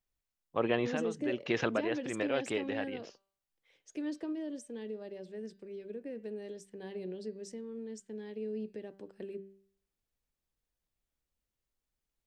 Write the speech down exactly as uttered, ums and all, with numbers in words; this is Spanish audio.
No sé, es Organízalos del que que, ya, salvarías pero es que primero me al has que cambiado, dejarías. es que me has cambiado el escenario varias veces, porque yo creo que depende del escenario, ¿no? Si fuese un escenario hiperapocalíptico